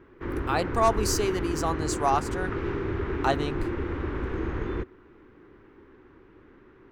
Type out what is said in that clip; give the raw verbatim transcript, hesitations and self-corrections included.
I'd probably say that he's on this roster. I think